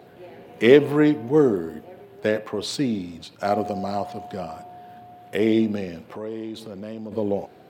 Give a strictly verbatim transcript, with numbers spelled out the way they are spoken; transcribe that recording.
every word that proceeds out of the mouth of God. Amen. Praise the name of the Lord.